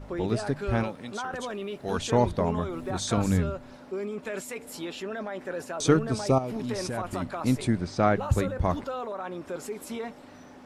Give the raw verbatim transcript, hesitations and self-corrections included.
ballistic panel inserts, or soft armor, is sewn in. Insert the side E SAPI into the side plate pocket.